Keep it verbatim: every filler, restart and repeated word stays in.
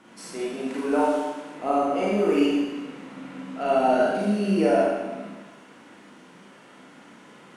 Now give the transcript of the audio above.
It's taking too long. Um, anyway, uh, the uh,